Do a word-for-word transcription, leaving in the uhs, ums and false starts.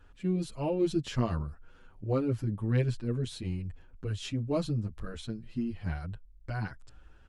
She was always a charmer, one of the greatest ever seen, but she wasn't the person he had backed.